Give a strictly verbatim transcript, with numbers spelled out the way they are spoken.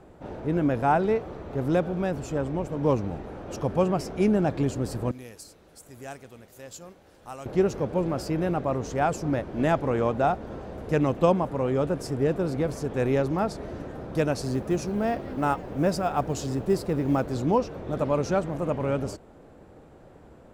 είναι μεγάλη και βλέπουμε ενθουσιασμό στον κόσμο. Σκοπός μας είναι να κλείσουμε συμφωνίες στη διάρκεια των εκθέσεων, αλλά ο κύριος σκοπός μας είναι να παρουσιάσουμε νέα προϊόντα, καινοτόμα προϊόντα, τις ιδιαίτερες γεύσεις της εταιρείας μας και να συζητήσουμε, να, μέσα από συζητήσεις και δειγματισμούς, να τα παρουσιάσουμε αυτά τα προϊόντα.